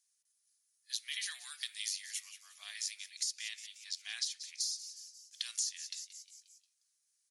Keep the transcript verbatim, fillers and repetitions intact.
His major work in these years was revising and expanding his masterpiece, the Dunciad.